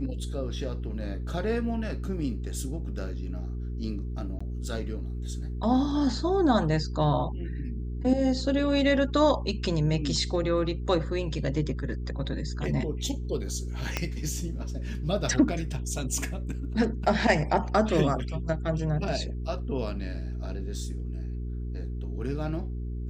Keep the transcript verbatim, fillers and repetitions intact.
も使うし、あとねカレーもねクミンってすごく大事なインあの材料なんですね。ああ、そうなんですか。うんえー、それを入れると一気にメキうん、シコ料理っぽい雰囲気が出てくるってことですかね。えっと、ちょっとです。はい、すいません。まだ他にたくさん使って。あ、はい。あ、あとはどんな感じなんではい。しょう。あとはね、あれですよね。えっと、オレガノ。